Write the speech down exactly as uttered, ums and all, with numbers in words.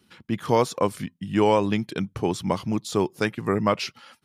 because of your LinkedIn post, Mahmoud. So thank you very much